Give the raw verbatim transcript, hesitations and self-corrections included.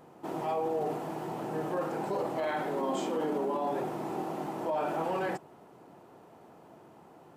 I will revert the clip back and I'll show you the welding. But I want to